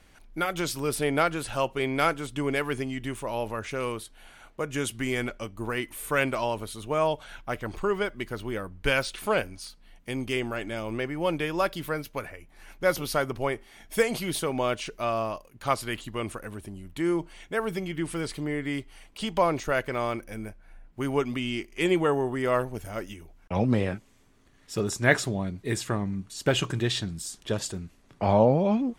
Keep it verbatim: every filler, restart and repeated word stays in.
Not just listening, not just helping, not just doing everything you do for all of our shows, but just being a great friend to all of us as well. I can prove it because we are best friends in game right now, and maybe one day lucky friends, but hey, that's beside the point. Thank you so much, uh, Casa de Cubone, for everything you do and everything you do for this community. Keep on tracking on, and we wouldn't be anywhere where we are without you. Oh, man. So this next one is from Special Conditions, Justin. Oh,